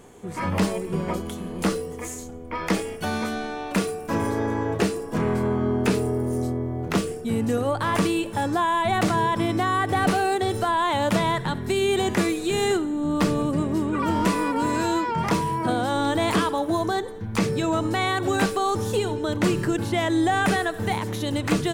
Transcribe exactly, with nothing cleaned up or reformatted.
with all your kids. You know I'd be a liar if I denied that burning fire that I'm feeling for you. Honey, I'm a woman, you're a man, we're both human. We could share love and affection if you just